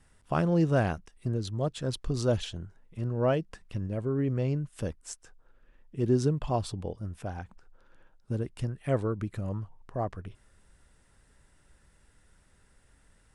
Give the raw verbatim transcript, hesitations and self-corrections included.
Finally that, inasmuch as possession in right can never remain fixed, it is impossible, in fact, that it can ever become property.